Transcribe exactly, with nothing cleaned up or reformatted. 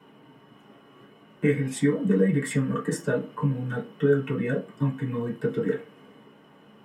Ejerció de la dirección orquestal como un acto de autoridad, aunque no dictatorial.